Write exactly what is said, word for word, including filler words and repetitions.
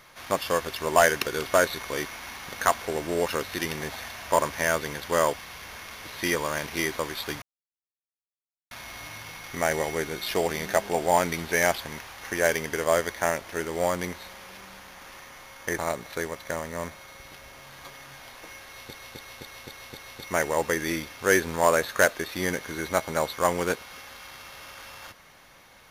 Not sure if it's related, but there's basically a cup full of water sitting in this bottom housing as well. The seal around here is obviously, may well be that it's shorting a couple of windings out and creating a bit of overcurrent through the windings. It's hard to see what's going on. This may well be the reason why they scrapped this unit, because there's nothing else wrong with it.